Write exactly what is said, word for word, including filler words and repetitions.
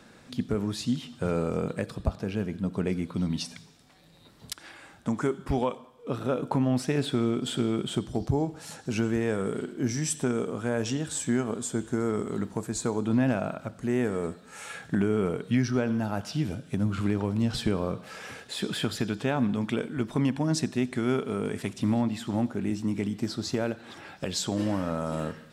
qui peuvent aussi euh, être partagés avec nos collègues économistes. Donc pour commencer ce, ce, ce propos, je vais euh, juste réagir sur ce que le professeur O'Donnell a appelé euh, le usual narrative, et donc je voulais revenir sur, sur, sur ces deux termes. Donc le, le premier point, c'était que euh, effectivement on dit souvent que les inégalités sociales, elles sont euh,